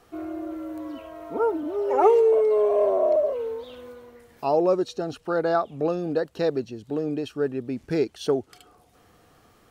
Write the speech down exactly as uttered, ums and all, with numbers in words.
All of it's done spread out, bloomed. That cabbage is bloomed. It's ready to be picked. So